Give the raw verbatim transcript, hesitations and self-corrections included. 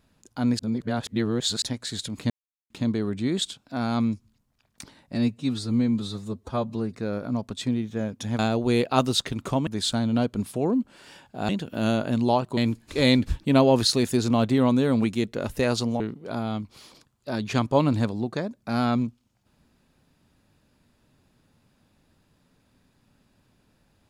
and the arrears tax system can can be reduced, um, and it gives the members of the public uh, an opportunity to, to have uh, where others can comment. They're saying an open forum, uh, uh, and like and and you know obviously if there's an idea on there and we get a thousand likes, um, uh, jump on and have a look at. Um,